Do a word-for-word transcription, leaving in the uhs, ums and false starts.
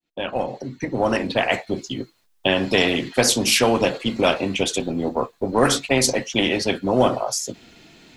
or people want to interact with you, and the questions show that people are interested in your work. The worst case actually is if no one asks them.